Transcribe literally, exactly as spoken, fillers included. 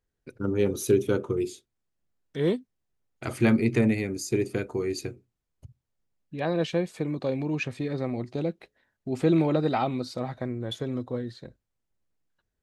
افلام هي مثلت فيها كويسه؟ ايه. افلام ايه تاني هي مثلت فيها كويسه؟ يعني انا شايف فيلم تيمور وشفيقة زي ما قلت لك، وفيلم ولاد العم الصراحة كان فيلم كويس يعني.